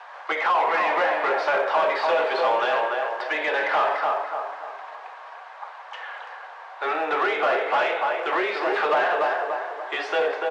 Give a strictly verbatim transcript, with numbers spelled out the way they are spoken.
We can't really reference that tiny surface on there to begin a cut. And the rebate plate, the reason for that is that